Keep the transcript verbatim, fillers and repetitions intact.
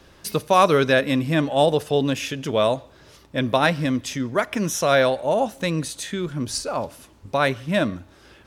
the Father, that in him all the fullness should dwell, and by him to reconcile all things to himself, by him